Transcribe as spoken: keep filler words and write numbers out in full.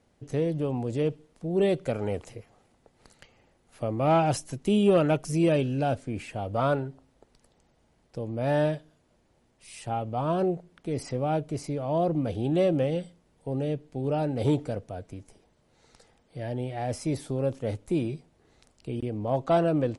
थे जो मुझे पूरे करने थे। फमा अस्ततीउ अन अक़ज़िया इल्ला फ़ी शाबान, तो मैं शाबान के सिवा किसी और महीने में उन्हें पूरा नहीं कर पाती थी। यानी ऐसी सूरत रहती कि ये मौका न मिलता